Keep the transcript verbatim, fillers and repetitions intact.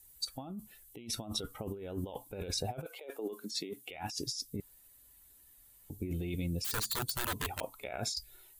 one. These ones are probably a lot better. So have a careful look and see if gas is will be leaving the system. So that'll be hot gas.